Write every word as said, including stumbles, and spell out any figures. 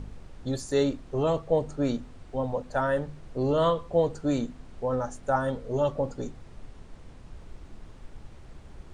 you say rencontrer one more time, rencontrer one last time, rencontrer.